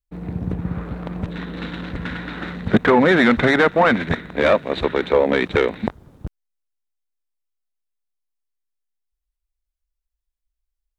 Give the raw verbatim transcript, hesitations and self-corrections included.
They told me they're going to take it up Wednesday. Yeah, that's what they told me, too.